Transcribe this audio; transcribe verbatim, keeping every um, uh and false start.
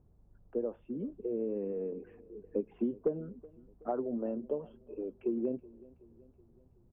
pero sí eh, existen argumentos eh, que identifican